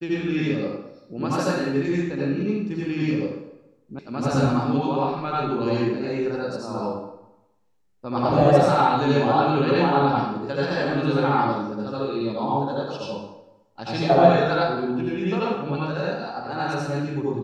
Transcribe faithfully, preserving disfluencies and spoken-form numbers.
تيم ليدر، ومثلا الاثنين التانيين تيم ليدر، مثلا محمود واحمد وابراهيم، اي ثلاث اسماء. فمحمود مثلا عدل وعدل وابراهيم وعدل محمود، الثلاثه هيعملوا زي ما عملوا دخلوا يجمعوا ثلاث اشخاص عشان يبقى الثلاث والتيم ليدر هم الثلاثه. انا اسمي تيم